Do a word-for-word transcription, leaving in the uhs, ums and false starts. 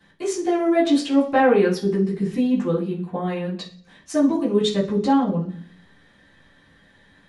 Isn't there a register of burials within the cathedral? He inquired. Some book in which they're put down.